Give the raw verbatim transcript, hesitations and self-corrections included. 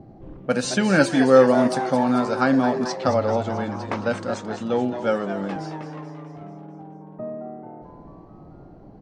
But as soon as we were around the corner, the high mountains covered all the wind and left us with low variable winds.